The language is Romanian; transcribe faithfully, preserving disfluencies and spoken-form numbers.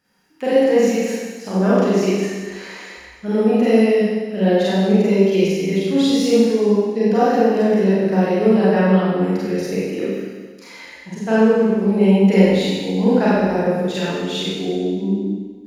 Te-ai trezit sau m-am trezit anumite răni și anumite chestii. Deci, pur și simplu, din toate uneltele pe care eu le aveam la momentul respectiv, atâta lucru cu mine intern și cu munca pe care o făceam și cu